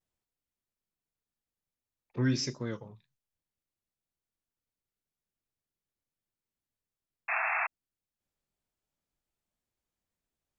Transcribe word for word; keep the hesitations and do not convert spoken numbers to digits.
Oui, c'est cohérent.